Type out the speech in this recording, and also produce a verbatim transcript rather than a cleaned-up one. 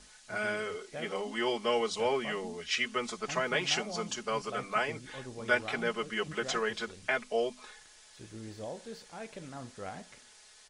Uh, you know, we all know as well your achievements at the Tri-Nations in two thousand nine. That can never be obliterated at all. So the result is I can now drag